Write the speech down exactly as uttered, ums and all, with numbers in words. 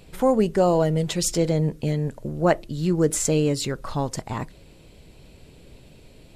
Before we go, I'm interested in, in what you would say is your call to action.